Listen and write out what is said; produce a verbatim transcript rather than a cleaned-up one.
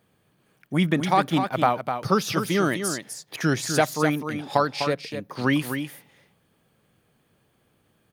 We've been, We've talking, been talking about, about perseverance, perseverance through, through suffering, suffering and hardship, hardship and grief. grief.